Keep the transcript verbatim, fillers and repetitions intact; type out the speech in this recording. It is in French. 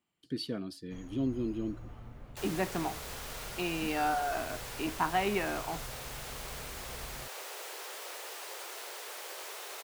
Spécial, hein, c'est viande, viande, viande, quoi. Exactement et heu et pareil, heu, en